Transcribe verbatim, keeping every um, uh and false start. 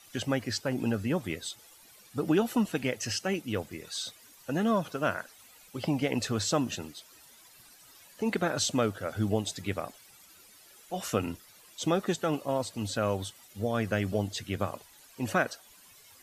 just make a statement of the obvious. But we often forget to state the obvious, and then after that, we can get into assumptions. Think about a smoker who wants to give up. Often, smokers don't ask themselves why they want to give up. In fact,